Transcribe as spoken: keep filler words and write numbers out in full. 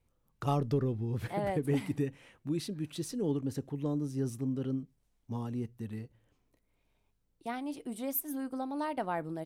gardırobu, evet. belki de bu işin bütçesi ne olur? Mesela kullandığınız yazılımların maliyetleri. Yani ücretsiz uygulamalar da var bunlar